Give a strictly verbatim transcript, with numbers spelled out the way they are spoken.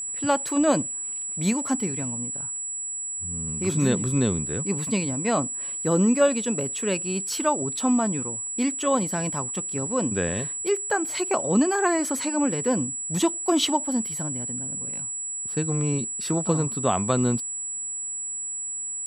필라투는 미국한테 유리한 겁니다. 음, 이게 무슨, 내, 무슨 내용인데요? 이게 무슨 얘기냐면 연결 기준 매출액이 칠억 오천만 유로, 일조 원 이상인 다국적 기업은 네. 일단 세계 어느 나라에서 세금을 내든 무조건 십오 퍼센트 이상은 내야 된다는 거예요. 세금이 십오 퍼센트도 어. 안 받는